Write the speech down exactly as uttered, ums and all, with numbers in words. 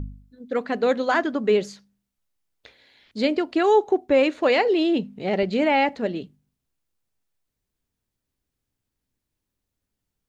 Um trocador do lado do berço. Gente, o que eu ocupei foi ali, era direto ali.